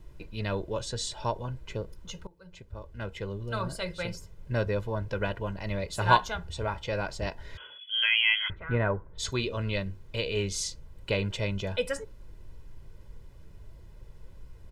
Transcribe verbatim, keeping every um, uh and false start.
You know, what's this hot one? Chil Chipotle. Chipotle. No, Cholula. No, Southwest. No, the other one, the red one. Anyway, it's a hot sriracha. That's it. You know, sweet onion. It is game changer. It doesn't.